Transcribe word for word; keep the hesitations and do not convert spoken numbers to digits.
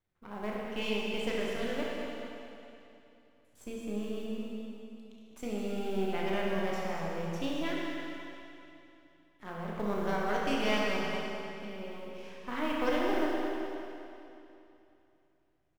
A ver qué, qué se resuelve. Sí, sí. Sí, la gran muralla de China. A ver cómo nos va a partir. Eh, ay, por eso.